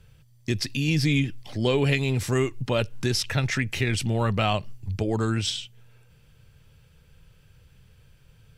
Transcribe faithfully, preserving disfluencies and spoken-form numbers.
It's easy, low-hanging fruit, but this country cares more about borders